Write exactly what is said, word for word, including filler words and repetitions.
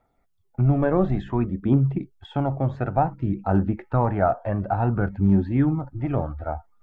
Numerosi suoi dipinti sono conservati al Victoria and Albert Museum di Londra.